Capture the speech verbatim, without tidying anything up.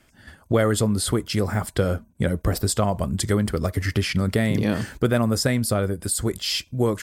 Whereas on the Switch, you'll have to, you know, press the start button to go into it like a traditional game. Yeah. But then on the same side of it, the Switch works